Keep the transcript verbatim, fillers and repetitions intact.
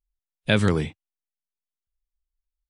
Everly.